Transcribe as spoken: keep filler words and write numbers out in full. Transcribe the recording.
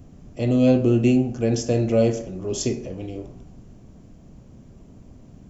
N O L Building Grandstand Drive and Rosyth Avenue